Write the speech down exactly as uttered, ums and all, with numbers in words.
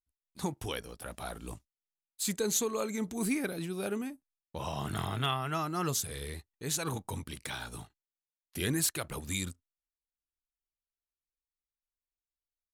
No puedo atraparlo. Si tan solo alguien pudiera ayudarme. Oh, no, no, no, no lo sé. Es algo complicado. Tienes que aplaudir